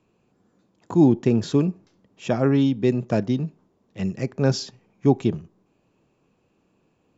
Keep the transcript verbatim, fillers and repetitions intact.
Khoo Teng Soon Sha'ari Bin Tadin and Agnes Joaquim